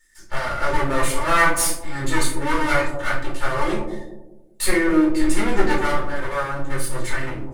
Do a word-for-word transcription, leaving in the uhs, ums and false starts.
uh, other martial arts, and just real life practicality to continue the development of our own personal training.